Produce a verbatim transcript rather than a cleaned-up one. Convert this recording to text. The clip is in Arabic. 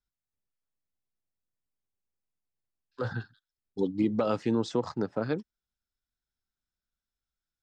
وتجيب بقى فينو سخن، فاهم؟